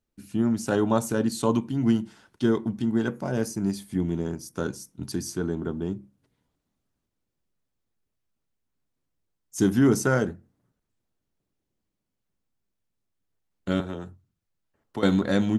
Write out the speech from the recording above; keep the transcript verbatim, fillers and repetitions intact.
filme, saiu uma série só do Pinguim. Porque o Pinguim ele aparece nesse filme, né? Você tá- não sei se você lembra bem. Você viu a série? Aham. Pô, é, mu- é